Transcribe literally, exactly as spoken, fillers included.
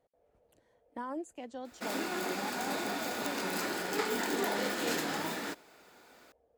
Non-scheduled trains are